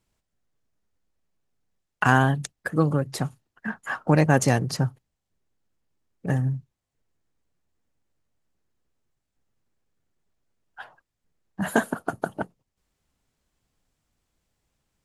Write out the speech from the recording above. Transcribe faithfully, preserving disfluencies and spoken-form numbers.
아, 그건 그렇죠. 오래 가지 않죠. 네.